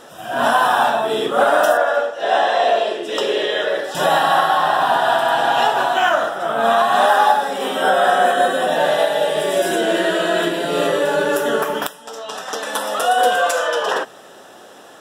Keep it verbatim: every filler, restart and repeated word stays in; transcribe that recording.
Happy birthday, dear child. Happy birthday to you.